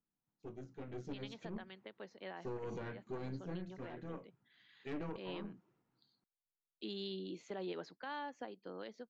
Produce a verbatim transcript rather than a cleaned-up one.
So this condition tienen is exactamente pues edades so parecidas, that son niños realmente. Eh, y se la lleva a su casa y todo eso.